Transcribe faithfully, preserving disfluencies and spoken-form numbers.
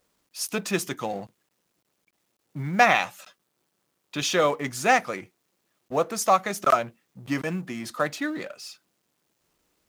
statistical math to show exactly what the stock has done given these criterias.